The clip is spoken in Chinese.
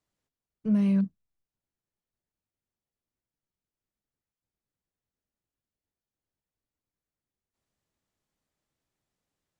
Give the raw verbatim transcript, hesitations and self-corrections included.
没有。